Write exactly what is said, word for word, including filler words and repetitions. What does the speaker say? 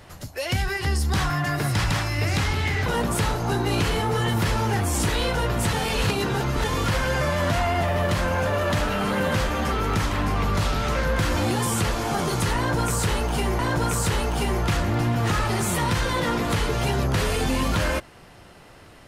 Baby, just wanna feel what's up with me. I wanna feel that stream of time. You sit with the devil's drinking, devil's drinking. How does that I'm thinking, baby?